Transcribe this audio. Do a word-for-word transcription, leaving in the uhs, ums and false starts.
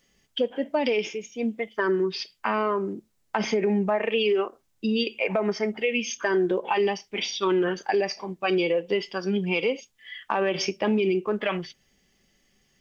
¿Qué te parece si empezamos a, um, hacer un barrido y eh, vamos a entrevistando a las personas, a las compañeras de estas mujeres, a ver si también encontramos